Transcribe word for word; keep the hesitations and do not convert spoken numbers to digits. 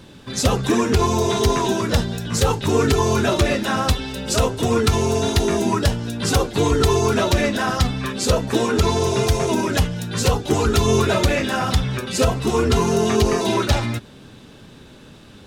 Zokulula, zokulula wena, zokulula, zokulula wena, zokulula, zokulula wena, zokulula.